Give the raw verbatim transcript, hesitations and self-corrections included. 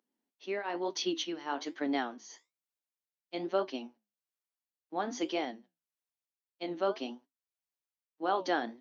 Here I will teach you how to pronounce. Invoking. Once again. Invoking. Well done.